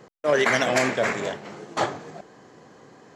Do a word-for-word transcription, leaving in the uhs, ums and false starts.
और ये मैंने ऑन कर दिया।